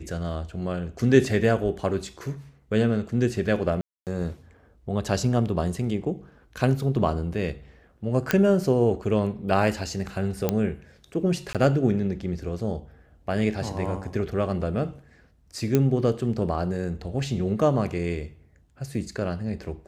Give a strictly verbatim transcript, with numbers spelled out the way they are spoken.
있잖아. 정말 군대 제대하고 바로 직후? 왜냐면 군대 제대하고 나면 뭔가 자신감도 많이 생기고 가능성도 많은데 뭔가 크면서 그런 나의 자신의 가능성을 조금씩 닫아두고 있는 느낌이 들어서 만약에 다시 내가 아, 그때로 돌아간다면 지금보다 좀 더 많은 더 훨씬 용감하게 할 수 있을까라는 생각이 들었고